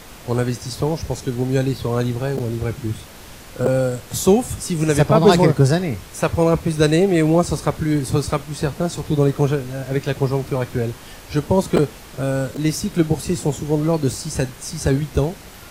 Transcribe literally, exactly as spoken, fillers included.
En investissement, je pense qu'il vaut mieux aller sur un livret ou un livret plus. Euh, sauf si vous n'avez pas besoin. Ça prendra quelques années. Ça prendra plus d'années, mais au moins ça sera plus, ça sera plus certain, surtout dans les congé- avec la conjoncture actuelle. Je pense que euh, les cycles boursiers sont souvent de l'ordre de six à huit ans.